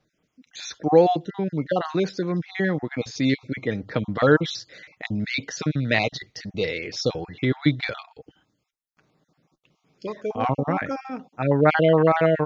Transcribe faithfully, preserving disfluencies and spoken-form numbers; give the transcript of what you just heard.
scroll through them. We got a list of them here. We're going to see if we can converse and make some magic today. So here we go. All right. All right, all right, all right.